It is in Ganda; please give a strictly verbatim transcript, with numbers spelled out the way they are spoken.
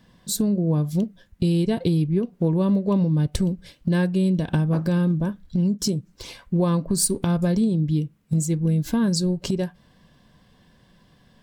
musunguwavu era ebyo olwamugwa mu matu n'agenda abagamba nti Wankusu abalimbye nze bwe nfa nzuukira.